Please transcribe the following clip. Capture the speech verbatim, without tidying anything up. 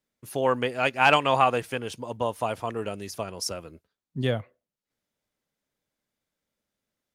four. Like I don't know how they finish above five hundred on these final seven. Yeah.